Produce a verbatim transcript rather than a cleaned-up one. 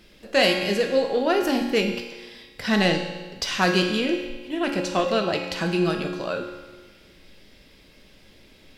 The thing is, it will always, I think, kind of tug at you, you know, like a toddler, like tugging on your clothes.